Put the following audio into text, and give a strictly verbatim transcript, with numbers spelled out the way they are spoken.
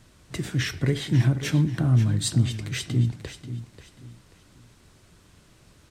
Das Versprechen hat schon damals nicht gestimmt.